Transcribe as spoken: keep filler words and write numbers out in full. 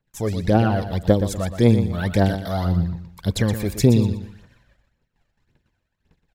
before he died, like that was my thing. When I got, um, I turned fifteen.